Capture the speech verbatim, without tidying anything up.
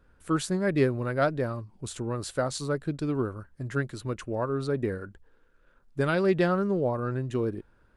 First thing I did when I got down was to run as fast as I could to the river and drink as much water as I dared. Then I lay down in the water and enjoyed it.